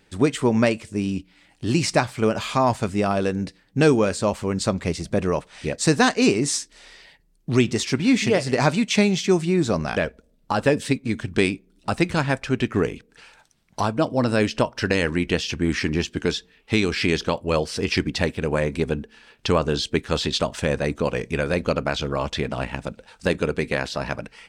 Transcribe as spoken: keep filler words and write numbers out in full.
which will make the least affluent half of the island no worse off, or in some cases better off. Yep. So that is redistribution, yeah. isn't it? Have you changed your views on that? No, I don't think you could be. I think I have to a degree. I'm not one of those doctrinaire redistribution just because he or she has got wealth, it should be taken away and given to others because it's not fair they've got it. You know, they've got a Maserati and I haven't. They've got a big house, I haven't.